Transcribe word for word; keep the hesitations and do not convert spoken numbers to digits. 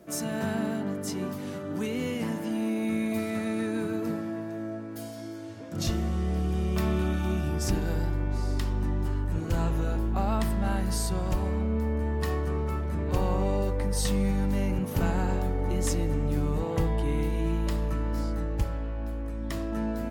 Eternity with you, Jesus, lover of my soul. All-consuming fire is in your